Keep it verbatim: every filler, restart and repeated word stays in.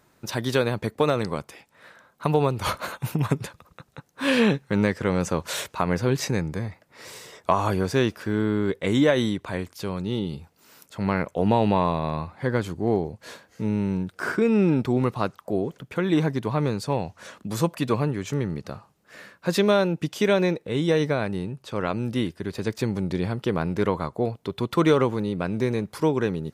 자기 전에 한 백 번 하는 것 같아. 한 번만 더, 한 번만 더. 맨날 그러면서 밤을 설치는데, 아, 요새 그 에이아이 발전이 정말 어마어마해가지고, 음, 큰 도움을 받고 또 편리하기도 하면서 무섭기도 한 요즘입니다. 하지만 비키라는 에이아이가 아닌 저 람디 그리고 제작진분들이 함께 만들어가고 또 도토리 여러분이 만드는 프로그램이니까